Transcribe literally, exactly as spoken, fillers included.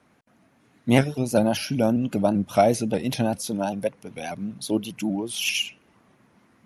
Mehrere seiner Schülern gewannen Preise bei internationalen Wettbewerben, so die Duos Sch.